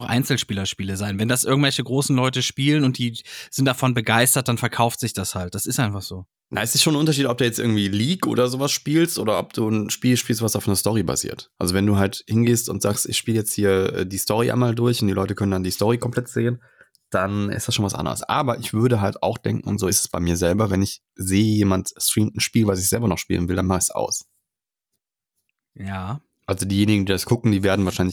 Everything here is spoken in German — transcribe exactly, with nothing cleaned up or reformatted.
Einzelspielerspiele sein. Wenn das irgendwelche großen Leute spielen und die sind davon begeistert, dann verkauft sich das halt. Das ist einfach so. Na, es ist schon ein Unterschied, ob du jetzt irgendwie League oder sowas spielst oder ob du ein Spiel spielst, was auf einer Story basiert. Also wenn du halt hingehst und sagst, ich spiele jetzt hier die Story einmal durch und die Leute können dann die Story komplett sehen, dann ist das schon was anderes. Aber ich würde halt auch denken, und so ist es bei mir selber, wenn ich sehe, jemand streamt ein Spiel, was ich selber noch spielen will, dann mach ich es aus. Ja. Also diejenigen, die das gucken, die werden wahrscheinlich